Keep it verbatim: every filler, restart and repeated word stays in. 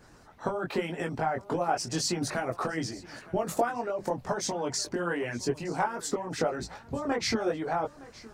hurricane impact glass. It just seems kind of crazy. One final note from personal experience: if you have storm shutters, you want to make sure that you have